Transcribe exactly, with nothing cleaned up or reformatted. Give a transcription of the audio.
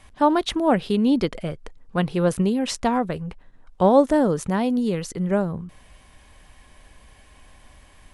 how much more he needed it when he was near starving all those nine years in Rome.